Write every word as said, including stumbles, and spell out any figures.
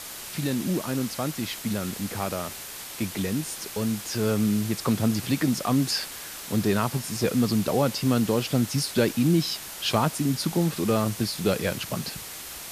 vielen U einundzwanzig Spielern im Kader geglänzt. Und ähm, jetzt kommt Hansi Flick ins Amt und der Nachwuchs ist ja immer so ein Dauerthema in Deutschland. Siehst du da ähnlich schwarz in die Zukunft oder bist du da eher entspannt?